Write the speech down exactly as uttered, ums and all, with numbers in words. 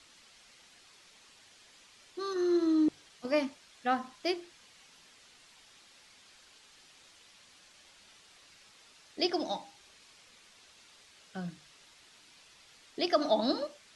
Ô kê, rồi, tiếp. Lý Công Uẩn. Ừ. Lý Công Uẩn.